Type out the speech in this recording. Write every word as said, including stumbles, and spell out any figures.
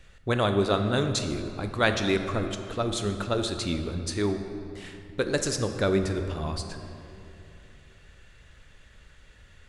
When I was unknown to you, I gradually approached closer and closer to you until... But let us not go into the past.